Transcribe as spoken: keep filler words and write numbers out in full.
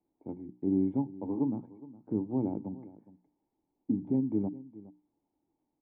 T'as vu? Et les gens remarquent que voilà, donc, ils gagnent de l'argent.